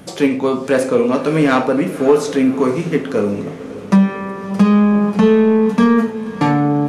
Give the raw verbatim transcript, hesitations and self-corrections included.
String को press करूंगा तो मैं यहाँ पर भी फोर्थ स्ट्रिंग को ही हिट करूंगा।